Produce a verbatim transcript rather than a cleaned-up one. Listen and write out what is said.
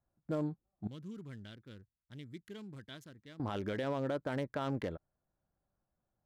उत्तम, मधुर भंडारकर आनी विक्रम भट्टा सारक्या म्हालगड्यां वांगडा ताणें काम केलां.